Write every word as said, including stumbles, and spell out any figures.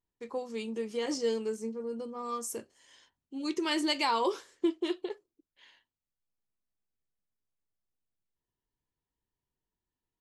Fico ouvindo e viajando, assim, falando, nossa, muito mais legal.